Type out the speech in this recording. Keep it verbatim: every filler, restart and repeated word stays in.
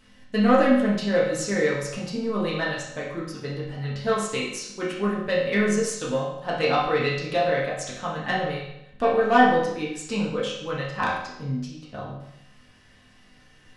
The northern frontier of Assyria was continually menaced by groups of independent hill states, which would have been irresistible had they operated together against a common enemy, but were liable to be extinguished when attacked in detail.